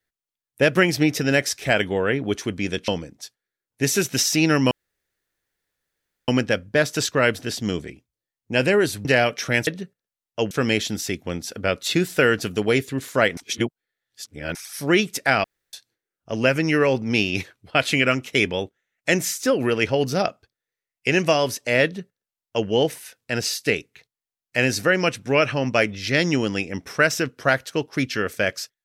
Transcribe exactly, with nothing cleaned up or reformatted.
That brings me to the next category, which would be the moment. This is the scene or moment that best describes this movie. Now, there is no doubt transmitted a information sequence about two-thirds of the way through Frightened. Freaked out eleven-year-old me watching it on cable, and still really holds up. It involves Ed, a wolf, and a steak, and is very much brought home by genuinely impressive practical creature effects